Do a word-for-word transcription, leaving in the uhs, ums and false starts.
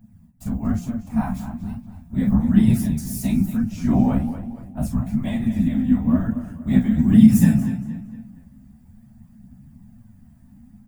to worship passionately. We have a reason to sing for joy, as we're commanded to do in your word. We have a reason